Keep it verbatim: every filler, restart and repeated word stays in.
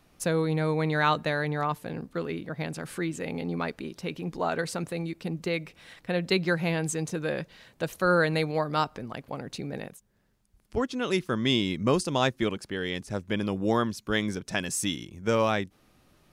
So, you know, when you're out there and you're often really, your hands are freezing and you might be taking blood or something, you can dig, kind of dig your hands into the, the fur and they warm up in like one or two minutes. Fortunately for me, most of my field experience have been in the warm springs of Tennessee, though I